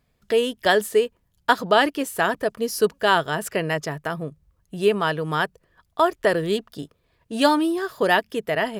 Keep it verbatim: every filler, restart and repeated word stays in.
قی کل سے اخبار کے ساتھ اپنی صبح کا آغاز کرنا چاہتا ہوں۔ یہ معلومات اور ترغیب کی یومیہ خوراک کی طرح ہے۔